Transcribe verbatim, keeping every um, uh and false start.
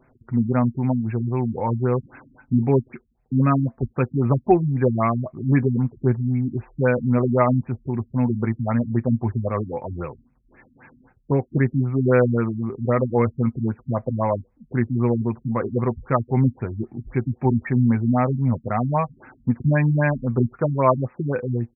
k migrantům a žadatelům o azyl, neboť ona v podstatě zapovídá lidem, kteří se nelegální cestou dostanou do Británie, aby tam požádali o azyl. To kritizuje Rada O S N pro lidská práva, kritizovala to třeba i Evropská komise, že už je to porušení mezinárodního práva. Nicméně britská vláda se